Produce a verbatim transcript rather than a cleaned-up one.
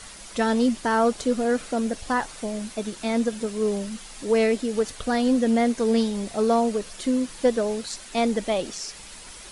Johnny bowed to her from the platform at the end of the room, where he was playing the mandolin along with two fiddles and the bass.